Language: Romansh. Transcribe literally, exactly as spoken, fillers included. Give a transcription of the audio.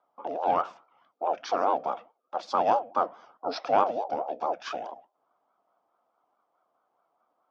Oura, otscha roba, passei uppa, o scria vida ed il tschêl.